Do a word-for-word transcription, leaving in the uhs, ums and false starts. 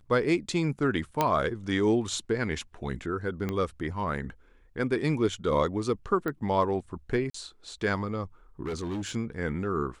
By eighteen thirty-five, the old Spanish pointer had been left behind, and the English dog was a perfect model for pace, stamina, resolution, and nerve.